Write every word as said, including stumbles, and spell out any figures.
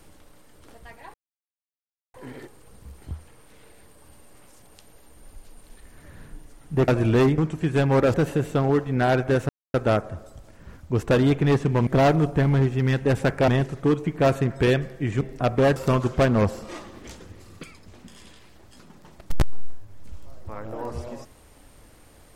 Você tá gravando? De lei, junto fizemos a sessão ordinária dessa data. Gostaria que nesse momento, claro, no termo e regimento dessa Câmara, todos ficassem em pé e junto à aberta do Pai Nosso. Pai Nosso que